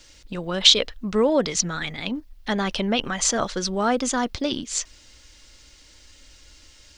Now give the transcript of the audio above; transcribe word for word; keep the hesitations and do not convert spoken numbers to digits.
Your worship, Broad is my name, and I can make myself as wide as I please.